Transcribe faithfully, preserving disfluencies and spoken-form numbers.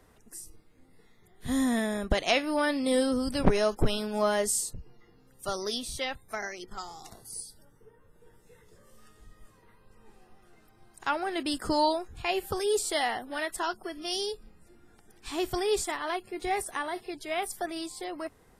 But everyone knew who the real queen was. Felicia Furry Paws. I want to be cool. Hey Felicia, want to talk with me? Hey Felicia, I like your dress. I like your dress, Felicia. Where